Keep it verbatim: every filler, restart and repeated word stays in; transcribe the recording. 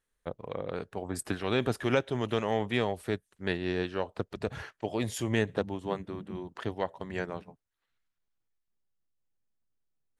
euh, pour visiter le Jordan parce que là tu me donnes envie en fait mais genre t'as- t'as- pour une semaine tu as besoin de, de prévoir combien d'argent?